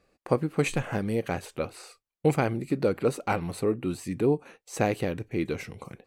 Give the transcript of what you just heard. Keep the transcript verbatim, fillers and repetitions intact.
پاپی پشت همه قتلاست. اون فهمیده که داگلاس الماسا رو دزدیده و سعی کرده پیداشون کنه.